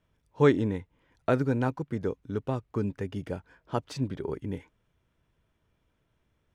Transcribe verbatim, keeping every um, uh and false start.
ꯍꯣꯏ ꯏꯅꯦ ꯑꯗꯨꯒ ꯅꯥꯀꯨꯞꯄꯤꯗꯣ ꯂꯨꯄꯥ ꯀꯨꯟꯇꯒꯤꯒ ꯍꯥꯞꯆꯤꯟꯕꯤꯔꯛꯑꯣ ꯏꯅꯦ꯫